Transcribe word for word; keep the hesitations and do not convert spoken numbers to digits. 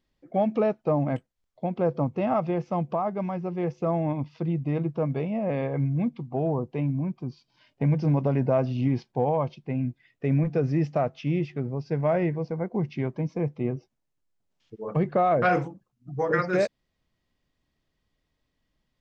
completão, é completão. Tem a versão paga, mas a versão free dele também é, é muito boa. Tem muitas, tem muitas modalidades de esporte, tem, tem muitas estatísticas. Você vai, você vai curtir, eu tenho certeza. Boa. Ô, Ricardo, Cara, eu vou, vou agradecer.